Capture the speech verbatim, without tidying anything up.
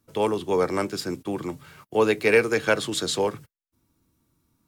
todos los gobernantes en turno o de querer dejar sucesor,